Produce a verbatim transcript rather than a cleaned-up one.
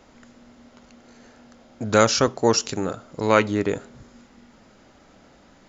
даша кошкина лагере